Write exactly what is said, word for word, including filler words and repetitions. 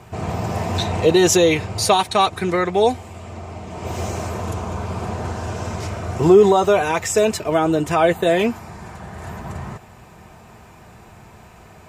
It is a soft top convertible. Blue leather accent around the entire thing.